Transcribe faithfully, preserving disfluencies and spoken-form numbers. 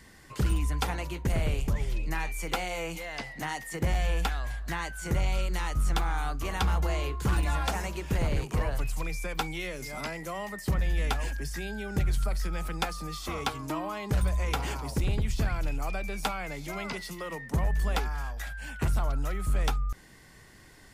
Please, I'm tryna get paid. Not today, not today, not today, not tomorrow. Get out my way, please, I'm tryna get paid. I've been broke for twenty-seven years, I ain't going for twenty-eight. Been seeing you niggas flexing and finessing this shit. You know I ain't never ate. Been seeing you shining, all that designer. You ain't get your little bro plate. That's how I know you fake.